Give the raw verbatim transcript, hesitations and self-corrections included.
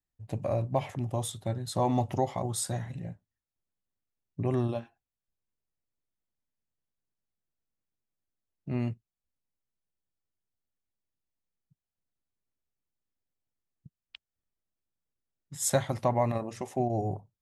تبقى البحر المتوسط يعني، سواء مطروح أو الساحل يعني. دول. مم. الساحل طبعا أنا بشوفه